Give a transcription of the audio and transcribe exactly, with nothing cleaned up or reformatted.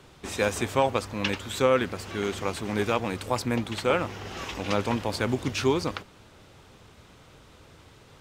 C'est assez fort parce qu'on est tout seul et parce que sur la seconde étape, on est trois semaines tout seul. Donc on a le temps de penser à beaucoup de choses.